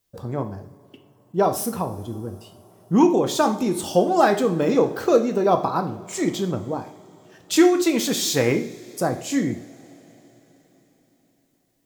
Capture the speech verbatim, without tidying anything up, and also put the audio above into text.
朋友们要思考我的这个问题。如果上帝从来就没有刻意的要把你拒之门外，究竟是谁在拒你？